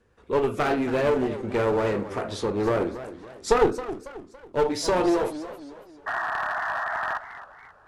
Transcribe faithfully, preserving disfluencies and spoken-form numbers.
A lot of value there, and then you can go away and practice on your own. So, I'll be signing off